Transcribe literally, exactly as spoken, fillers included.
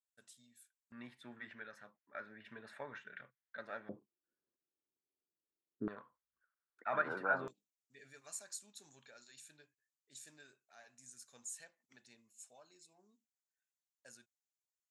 nicht so, wie ich mir das habe, also wie ich mir das vorgestellt habe. Ganz einfach. Ja. Aber ich, also. Was sagst du zum Wutke? Also ich finde, ich finde, dieses Konzept mit den Vorlesungen, also